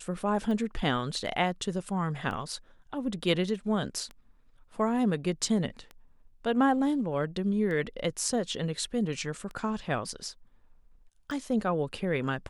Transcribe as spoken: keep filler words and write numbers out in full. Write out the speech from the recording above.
for five hundred pounds to add to the farmhouse, I would get it at once, for I am a good tenant. But my landlord demurred at such an expenditure for cot-houses. I think I will carry my